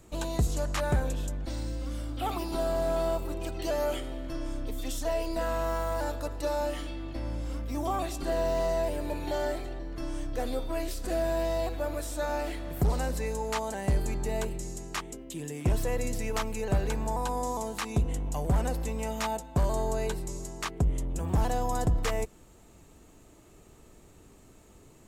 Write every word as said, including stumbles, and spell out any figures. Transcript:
It's your turn. I'm in love with your girl. If you say nah, I could die. You always stay in my mind. Got no break, stay by my side. Ifuna zikuona every day. Kile yose rizibangila limozi. I wanna stay in your heart always, no matter what day.